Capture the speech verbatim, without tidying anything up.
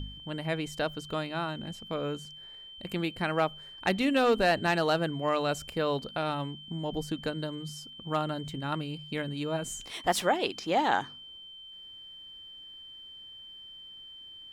when the heavy stuff is going on, I suppose. It can be kind of rough. I do know that nine eleven more or less killed um, Mobile Suit Gundam's run on Toonami here in the U S. That's right, yeah.